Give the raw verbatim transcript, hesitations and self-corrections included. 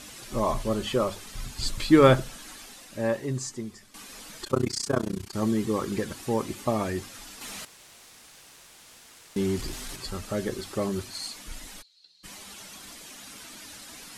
Oh, what a shot. It's pure uh, instinct. twenty-seven. How many go out and get to forty-five? Need, so if I get this brown, it's